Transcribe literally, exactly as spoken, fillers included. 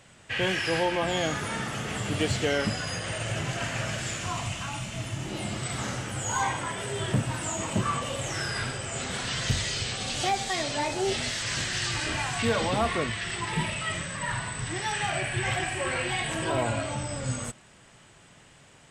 Okay, don't hold my hand. You get scared. Guys, are you ready? Yeah, what happened? No, no, no, it's not. It's not. Oh.